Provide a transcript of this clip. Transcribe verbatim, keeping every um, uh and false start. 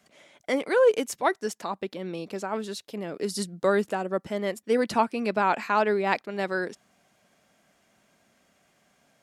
And it really, it sparked this topic in me because I was just, you know, it was just birthed out of repentance. They were talking about how to react whenever